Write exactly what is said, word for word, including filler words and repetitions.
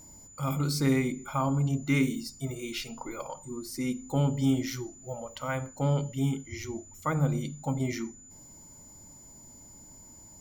How to say how many days in Haitian Creole? You will say combien jours. One more time, combien jours. Finally, combien jours?